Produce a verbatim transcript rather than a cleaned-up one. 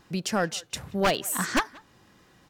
be charged twice. Uh-huh.